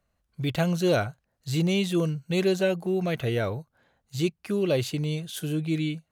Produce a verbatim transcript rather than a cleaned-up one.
बिथांजोआ जिनै जुन नैरोजा गु मायथाइयाव जीक्यू लाइसिनि सुजुगिरि